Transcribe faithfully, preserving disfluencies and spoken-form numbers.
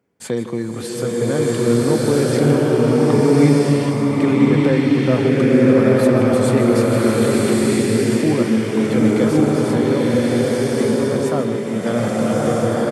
Sé el código procesal penal, entonces no puede sino concluir que la libertad del imputado fue perdida por la persona de la sociedad que se fuga, cuestiones que hacen necesario e indispensable dar hasta